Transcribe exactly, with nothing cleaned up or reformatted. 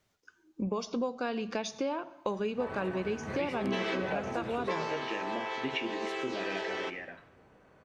Bost bokal ikastea hogei bokal bereiztea baino errazagoa da.